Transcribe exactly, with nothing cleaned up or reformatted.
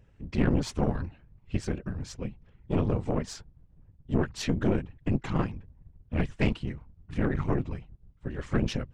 "Dear Miss Thorne," he said earnestly, in a low voice, "you are too good and kind, and I thank you very heartily for your friendship.